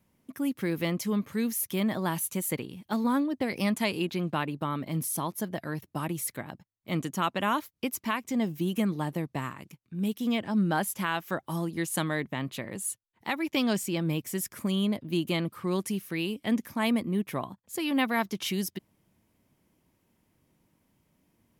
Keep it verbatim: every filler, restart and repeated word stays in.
Proven to improve skin elasticity, along with their anti-aging body balm and Salts of the Earth body scrub. And to top it off, it's packed in a vegan leather bag, making it a must-have for all your summer adventures. Everything Osea makes is clean, vegan, cruelty-free, and climate neutral, so you never have to choose. Be-